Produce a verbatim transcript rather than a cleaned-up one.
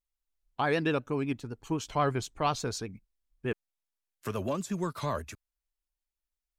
I ended up going into the post-harvest processing bit. For the ones who work hard to